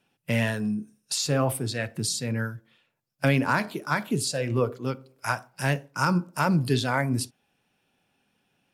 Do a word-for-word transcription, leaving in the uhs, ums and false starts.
and self is at the center. I mean, I I could say, look, look, I, I I'm I'm desiring this